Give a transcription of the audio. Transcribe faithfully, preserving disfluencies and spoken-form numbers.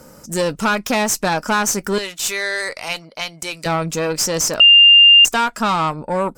the podcast about classic literature and, and ding-dong jokes, S O dot com, or